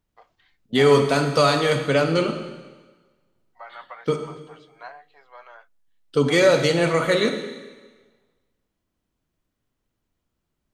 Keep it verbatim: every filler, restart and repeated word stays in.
Llevo tantos años esperándolo. Van a ¿Tú, aparecer más personajes, van a... ¿tú qué edad tienes, Rogelio?